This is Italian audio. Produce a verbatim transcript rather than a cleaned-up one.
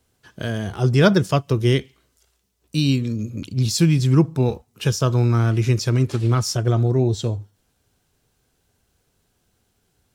Eh, al di là del fatto che i, gli studi di sviluppo c'è stato un licenziamento di massa clamoroso.